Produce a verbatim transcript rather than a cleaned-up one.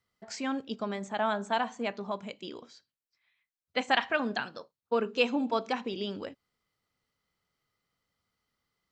acción y comenzar a avanzar hacia tus objetivos. Te estarás preguntando, ¿por qué es un podcast bilingüe?